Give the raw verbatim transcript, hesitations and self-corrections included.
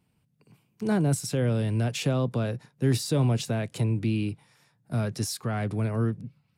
not necessarily a nutshell, but there's so much that can be uh, described when it, or